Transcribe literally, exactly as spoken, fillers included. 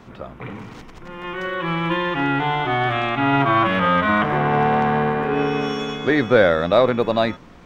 Leave there and out into the night